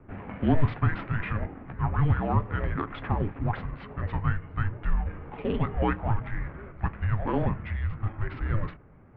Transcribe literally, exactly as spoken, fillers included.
On the space station, there really aren't any external forces, and so they, they do call it micro-G, but the amount of G's that they see in the